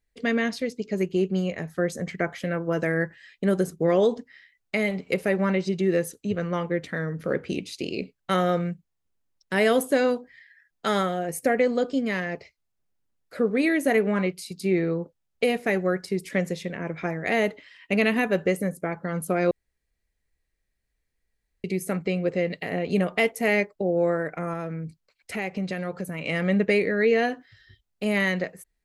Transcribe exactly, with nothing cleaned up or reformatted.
my master's because it gave me a first introduction of whether, you know, this world, and if I wanted to do this even longer term for a PhD. Um, I also uh, started looking at careers that I wanted to do if I were to transition out of higher ed. Again, I have a business background, so I to do something within, uh, you know, ed tech or um, tech in general, because I am in the Bay Area. And